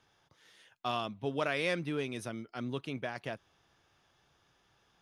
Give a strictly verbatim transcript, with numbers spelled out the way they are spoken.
Um, but what I am doing is I'm I'm looking back at